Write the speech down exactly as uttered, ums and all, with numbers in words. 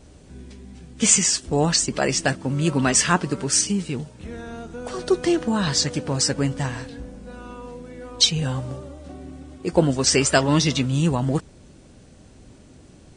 Que se esforce para estar comigo o mais rápido possível. Quanto tempo acha que possa aguentar? Te amo. E como você está longe de mim, o amor